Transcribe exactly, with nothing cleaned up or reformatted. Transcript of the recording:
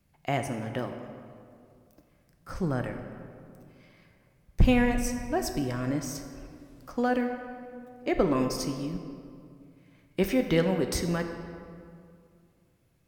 as an adult. Clutter. Parents, let's be honest. Clutter, it belongs to you. If you're dealing with too much